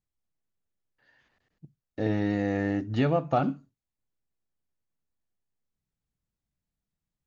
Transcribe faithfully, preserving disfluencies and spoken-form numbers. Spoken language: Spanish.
Eh, ¿lleva pan?